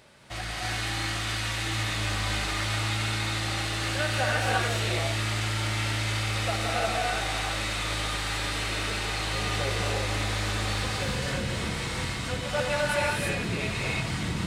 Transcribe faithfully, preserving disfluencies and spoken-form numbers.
ちょっとだけ